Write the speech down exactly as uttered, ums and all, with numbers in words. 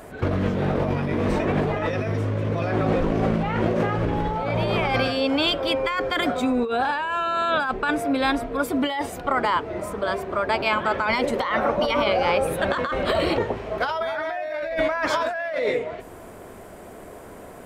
Jadi hari ini kita terjual delapan, sembilan, sepuluh, sebelas produk sebelas produk yang totalnya jutaan rupiah ya guys.